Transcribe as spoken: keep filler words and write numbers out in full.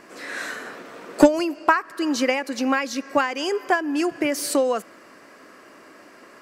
Com o impacto indireto de mais de quarenta mil pessoas